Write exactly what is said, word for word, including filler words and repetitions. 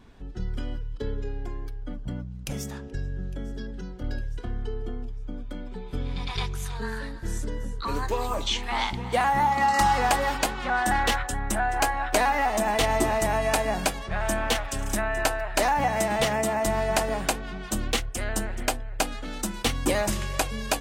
Yeah, yeah, yeah, yeah, yeah, yeah, yeah, yeah, yeah, yeah, yeah, yeah, yeah, yeah, yeah, yeah, yeah, yeah, yeah, yeah, yeah.